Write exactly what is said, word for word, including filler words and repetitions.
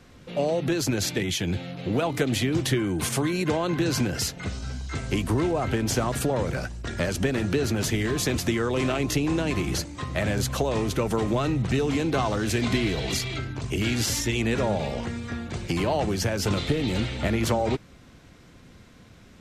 All Business Station welcomes you to Freed on Business. He grew up in South Florida, has been in business here since the early nineteen nineties, and has closed over one billion dollars in deals. He's seen it all. He always has an opinion, and he's always